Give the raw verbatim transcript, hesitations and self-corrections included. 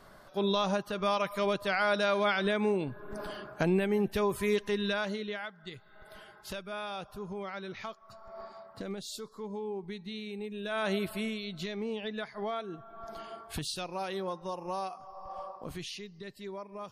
اتقوا الله تبارك وتعالى واعلموا أن من توفيق الله لعبده ثباته على الحق، تمسكه بدين الله في جميع الأحوال، في السراء والضراء، وفي الشدة والرخاء.